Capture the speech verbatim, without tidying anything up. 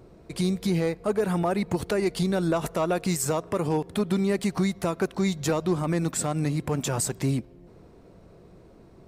यकीन की है। अगर हमारी पुख्ता यकीन अल्लाह ताला की ज़ात पर हो तो दुनिया की कोई ताकत, कोई जादू हमें नुकसान नहीं पहुंचा सकती।